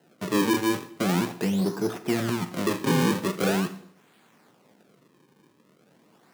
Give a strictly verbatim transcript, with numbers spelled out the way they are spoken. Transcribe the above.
Jadi penting bekerja